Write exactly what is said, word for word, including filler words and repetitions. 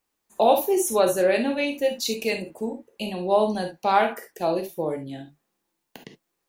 Office was a renovated chicken coop in Walnut Park, California.